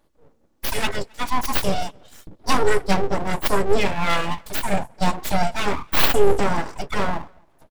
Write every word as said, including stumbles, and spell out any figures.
他们他说自己用了原本的作业啊，就是研究到新的一个